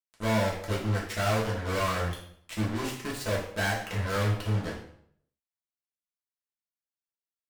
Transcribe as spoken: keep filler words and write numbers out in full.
Gaul taking her child in her arms, she wished herself back in her own kingdom.